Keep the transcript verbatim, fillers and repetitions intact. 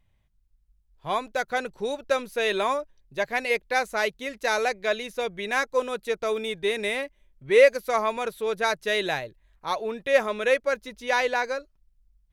हम तखन खूब तमसयलहुँ जखन एकटा साइकिल चालक गलीसँ बिना कोनो चेतौनी देने वेगसँ हमर सोझाँ चलि आयल आ उनटे हमरहि पर चिचिआय लागल।